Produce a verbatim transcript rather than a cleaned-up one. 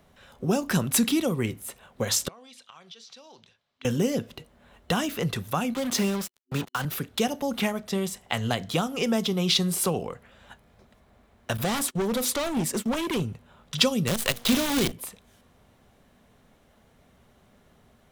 Welcome to Keto Reads, where stories aren't just told, they're lived. Dive into vibrant tales, meet unforgettable characters, and let young imaginations soar. A vast world of stories is waiting. Join us at Keto Reads.